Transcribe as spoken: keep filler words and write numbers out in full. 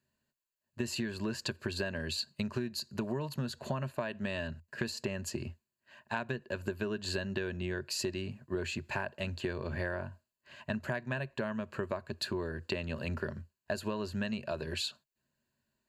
This year's list of presenters includes the world's most quantified man, Chris Stancy, abbot of the Village Zendo in New York City, Roshi Pat Enkyo O'Hara, and pragmatic Dharma provocateur Daniel Ingram, as well as many others.